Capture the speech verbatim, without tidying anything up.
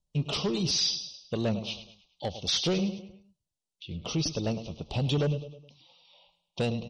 increase the length of the string, if you increase the length of the pendulum, then